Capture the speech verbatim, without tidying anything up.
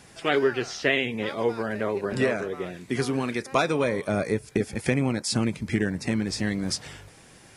That's why we're just saying it over and over and yeah, over again. Because we want to get... By the way, uh, if, if, if anyone at Sony Computer Entertainment is hearing this,